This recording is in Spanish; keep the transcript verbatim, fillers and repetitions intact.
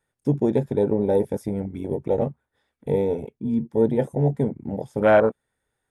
Tú podrías crear un live así en vivo, claro, eh, y podrías como que mostrar